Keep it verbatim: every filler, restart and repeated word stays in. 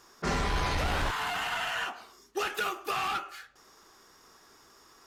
What the fuck?